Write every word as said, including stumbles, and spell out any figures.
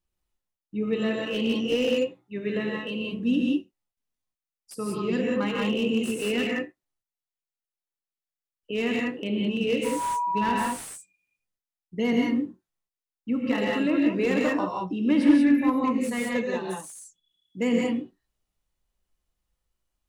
You will have any A, you will have any B. So here my any is air. Air, N B is glass. Then you calculate where the image will be formed inside the glass. Then